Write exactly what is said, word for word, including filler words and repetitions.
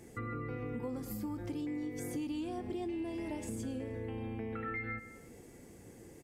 Голос утренний в серебряной росе.